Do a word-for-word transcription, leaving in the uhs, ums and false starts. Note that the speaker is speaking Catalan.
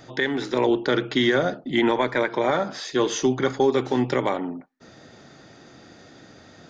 El temps de l'autarquia i no va quedar clar si el sucre fou de contraban.